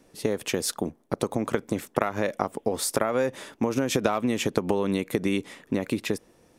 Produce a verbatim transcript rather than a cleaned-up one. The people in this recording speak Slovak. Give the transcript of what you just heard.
je v Česku, a to konkrétne v Prahe a v Ostrave. Možno ešte dávnejšie to bolo niekedy v nejakých českých